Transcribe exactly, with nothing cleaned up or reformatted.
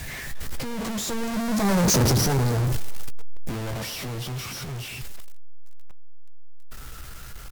tudo começou a mudar, de certa forma. E eu acho que as pessoas.